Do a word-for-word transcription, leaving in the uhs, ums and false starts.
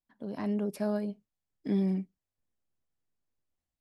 đồ ăn đồ chơi. Ừ.